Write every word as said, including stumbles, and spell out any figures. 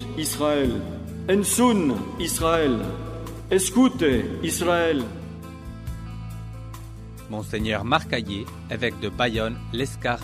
Israël. Entzun, Israël. Escute, Israël. Monseigneur Marc Caillé, évêque de Bayonne, l'Escar